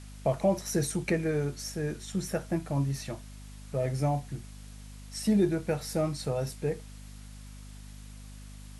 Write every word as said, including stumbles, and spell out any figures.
Par contre, c'est sous quelle, c'est sous certaines conditions. Par exemple, si les deux personnes se respectent,